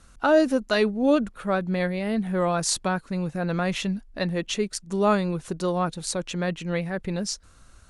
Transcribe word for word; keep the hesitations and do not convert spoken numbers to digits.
"Oh, that they would!" cried Marianne, her eyes sparkling with animation, and her cheeks glowing with the delight of such imaginary happiness.